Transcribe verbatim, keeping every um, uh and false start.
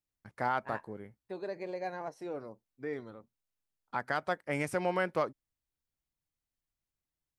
A Ah, Katakuri. ¿tú crees que él le ganaba así o no? Dímelo. A Kata- en ese momento